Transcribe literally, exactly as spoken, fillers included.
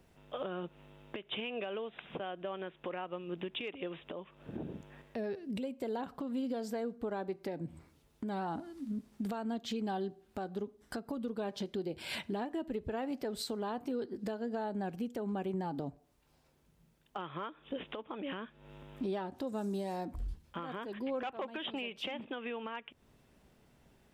pečenega lososa danes porabim, od včeraj je ostal. Glejte, lahko vi ga zdaj uporabite na dva načina ali pa dru, kako drugače tudi. Lahko ga pripravite v solati, da ga naredite v marinado. Aha, zastopam, ja. Ja, to vam je... Aha, gor, kaj pa kakšni česnovi omaki?